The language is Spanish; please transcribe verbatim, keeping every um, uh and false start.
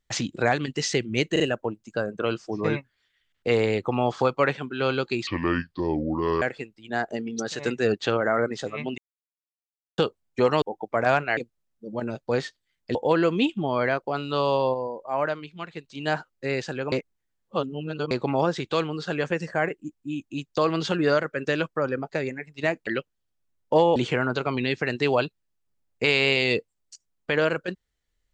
así, realmente se mete de la política dentro del fútbol, Sí, eh, como fue, por ejemplo, lo que hizo la dictadura de Argentina en sí, mil novecientos setenta y ocho, ¿verdad? Organizando el sí, Mundial. Yo no poco para ganar. Bueno, después, el- o lo mismo, ¿verdad? Cuando ahora mismo Argentina eh, salió como, en un momento que, como vos decís, todo el mundo salió a festejar y, y, y todo el mundo se olvidó de repente de los problemas que había en Argentina, o eligieron otro camino diferente igual. eh, pero de repente